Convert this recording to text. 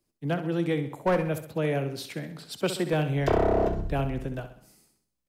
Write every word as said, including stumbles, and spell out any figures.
You're not really getting quite enough play out of the strings, especially down here, down near the nut.